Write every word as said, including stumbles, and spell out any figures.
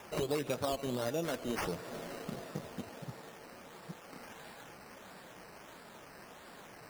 بيت فاطمة لم أتيكم.